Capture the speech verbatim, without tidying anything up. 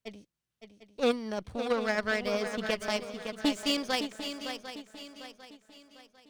in the pool or wherever it is. He gets like he gets he seems like he seems like he seems like he seems like